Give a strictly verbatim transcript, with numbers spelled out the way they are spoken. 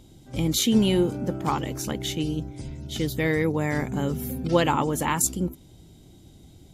and she knew the products. Like she, she was very aware of what I was asking.